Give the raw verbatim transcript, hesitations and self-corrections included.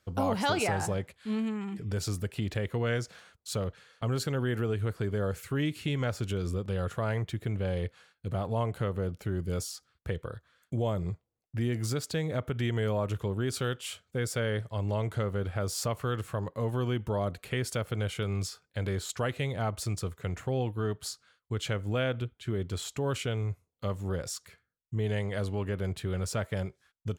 the box oh, hell that yeah. says like, mm-hmm. this is the key takeaways. So I'm just going to read really quickly. There are three key messages that they are trying to convey about long COVID through this paper. One, the existing epidemiological research, they say, on long COVID has suffered from overly broad case definitions and a striking absence of control groups, which have led to a distortion of risk. Meaning, as we'll get into in a second, the